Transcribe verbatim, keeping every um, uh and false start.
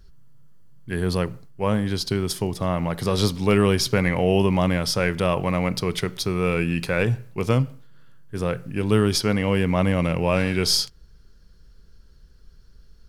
Yeah, he was like, why don't you just do this full time? Like, because I was just literally spending all the money I saved up when I went to a trip to the U K with him. He's like, you're literally spending all your money on it. Why don't you just